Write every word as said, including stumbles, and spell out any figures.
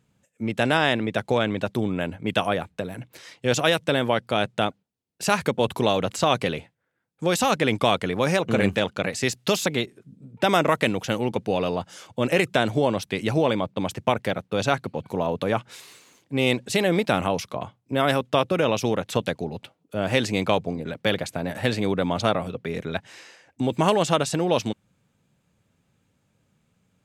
mitä näen, mitä koen, mitä tunnen, mitä ajattelen. Ja jos ajattelen vaikka, että sähköpotkulaudat saakeli, voi saakelin kaakeli, voi helkkarin mm. telkkari. Siis tossakin tämän rakennuksen ulkopuolella on erittäin huonosti ja huolimattomasti parkkeerattuja sähköpotkulautoja, niin siinä ei ole mitään hauskaa. Ne aiheuttaa todella suuret sote-kulut Helsingin kaupungille pelkästään ja Helsingin Uudenmaan sairaanhoitopiirille. Mutta mä haluan saada sen ulos mun